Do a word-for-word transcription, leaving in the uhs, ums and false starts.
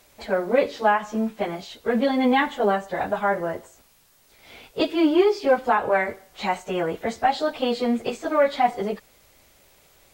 to a rich, lasting finish, revealing the natural luster of the hardwoods. If you use your flatware chest daily for special occasions, a silverware chest is a